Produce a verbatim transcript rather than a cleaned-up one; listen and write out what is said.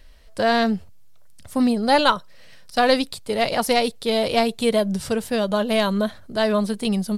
For min del da, så er det viktigere, altså jeg er, ikke, jeg er ikke redd for å føde alene. Det er uansett ingen som